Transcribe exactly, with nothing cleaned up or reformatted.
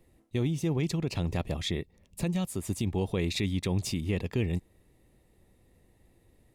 有一些维州的厂家表示，参加此次进博会是一种企业的个人